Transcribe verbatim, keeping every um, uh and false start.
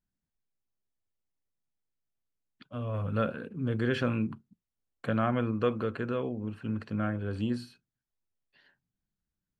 اه لا، ميجريشن كان عامل ضجة كده، وفيلم اجتماعي لذيذ.